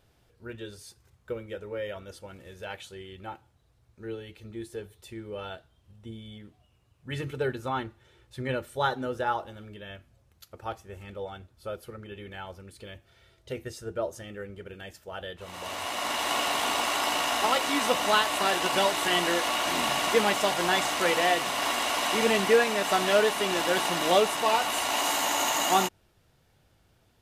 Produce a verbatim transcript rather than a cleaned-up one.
ridges going the other way on this one is actually not really conducive to uh, the reason for their design. So I'm going to flatten those out, and I'm going to epoxy the handle on. So that's what I'm going to do now, is I'm just going to take this to the belt sander and give it a nice flat edge on the bottom. I like to use the flat side of the belt sander to give myself a nice straight edge. Even in doing this, I'm noticing that there's some low spots on